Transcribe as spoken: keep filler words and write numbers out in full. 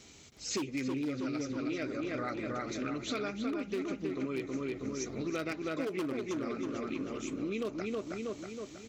Sí, bienvenidos a la sintonía de Radio Nacional Uppsala, noventa y ocho punto nueve, modulada, como bien lo mencionaba, unos minutos, minutos, minutos, minutos.